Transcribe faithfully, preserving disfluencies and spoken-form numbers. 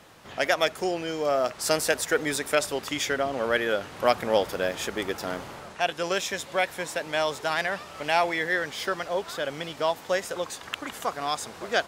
I got my cool new uh, Sunset Strip Music Festival t-shirt on. We're ready to rock and roll today. Should be a good time. Had a delicious breakfast at Mel's Diner, but now we are here in Sherman Oaks at a mini golf place that looks pretty fucking awesome. We got